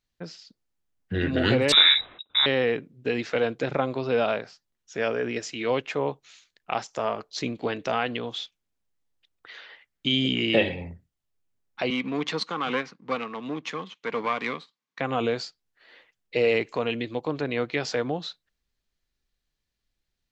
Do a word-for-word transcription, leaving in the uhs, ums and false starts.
y Ujú. mujeres eh, de diferentes rangos de edades, sea de dieciocho hasta cincuenta años. Y Eh, hay muchos canales, bueno, no muchos, pero varios canales eh, con el mismo contenido que hacemos